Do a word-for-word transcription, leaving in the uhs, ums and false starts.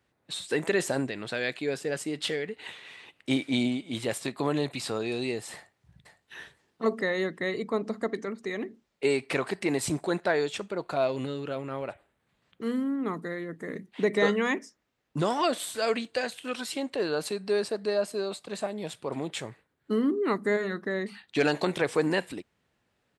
Eso está interesante, no sabía que iba a ser así de chévere. Y, y, y ya estoy como en el episodio diez. Ok, ok. ¿Y cuántos capítulos tiene? Eh, creo que tiene cincuenta y ocho, pero cada uno dura una hora. Mm, ok, ok. ¿De qué año es? No, es ahorita esto es reciente, hace, debe ser de hace dos, tres años, por mucho. Mm, ok, ok. Yo la encontré, fue en Netflix.